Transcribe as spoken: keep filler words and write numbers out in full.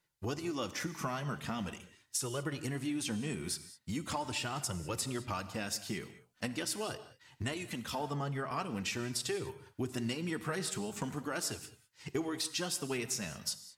Whether you love true crime or comedy, celebrity interviews or news, you call the shots on what's in your podcast queue. And guess what? Now you can call them on your auto insurance too with the Name Your Price tool from Progressive. It works just the way it sounds.